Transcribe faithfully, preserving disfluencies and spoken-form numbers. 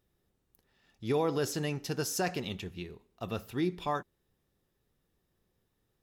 You're listening to the second interview of a three-part